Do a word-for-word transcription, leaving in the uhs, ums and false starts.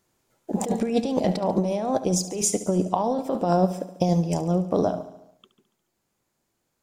The breeding adult male is basically olive above and yellow below.